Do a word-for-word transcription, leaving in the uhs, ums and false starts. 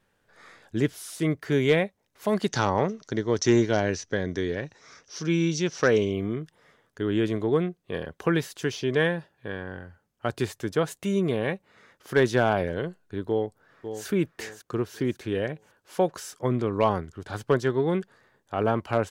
립싱크의 펑키타운, 그리고 제이 가일스 밴드의 프리즈 프레임, 그리고 이어진 곡은 예, 폴리스 출신의 예, 아티스트죠. 스팅의 프레자일, 그리고 스위트, 그룹 스위트의 Fox on the Run, 그리고 다섯 번째 곡은 알란 파슨스